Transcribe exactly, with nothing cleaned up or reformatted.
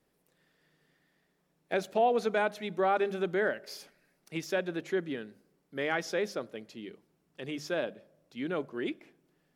As Paul was about to be brought into the barracks, he said to the tribune, "May I say something to you?" And he said, "Do you know Greek?"